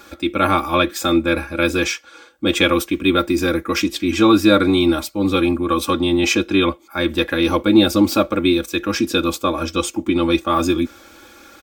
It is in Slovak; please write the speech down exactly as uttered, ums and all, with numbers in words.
Praha Alexander Rezeš. Mečiarovský privatizér košických železiarní na sponzoringu rozhodne nešetril. Aj vďaka jeho peniazom sa prvý ef cé Košice dostal až do skupinovej fázy.